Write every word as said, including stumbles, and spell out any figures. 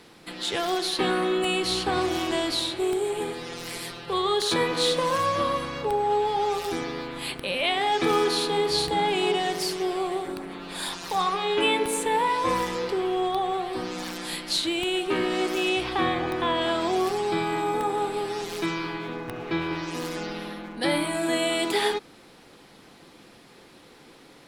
就像你伤的心不是折磨，也不是谁的错，谎言再多，基于你还爱我，美丽的